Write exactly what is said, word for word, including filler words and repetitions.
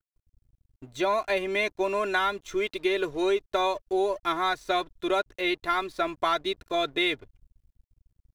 जँ एहिमे कोनो नाम छुटि गेल होय तऽ ओ अहाँसभ तुरत एहिठाम सम्पादित कऽ देब।